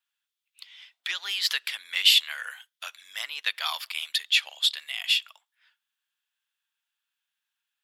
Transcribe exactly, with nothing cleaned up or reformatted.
Billy's the commissioner of many of the golf games at Charleston National.